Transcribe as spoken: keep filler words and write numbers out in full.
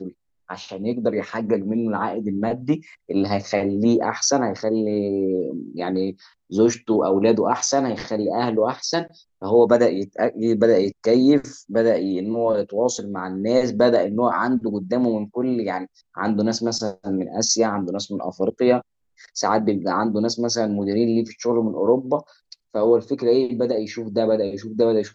عشان يقدر يحقق منه العائد المادي اللي هيخليه احسن، هيخلي يعني زوجته واولاده احسن، هيخلي اهله احسن. فهو بدا يتأ... بدا يتكيف، بدا ان هو يتواصل مع الناس، بدا ان هو عنده قدامه من كل، يعني عنده ناس مثلا من اسيا، عنده ناس من افريقيا، ساعات بيبقى عنده ناس مثلا مديرين ليه في الشغل من اوروبا. فهو الفكره ايه، بدا يشوف ده بدا يشوف ده بدا يشوف